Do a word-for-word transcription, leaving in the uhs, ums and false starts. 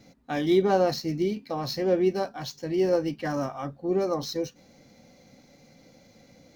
Allí va decidir que la seva vida estaria dedicada a cura dels seus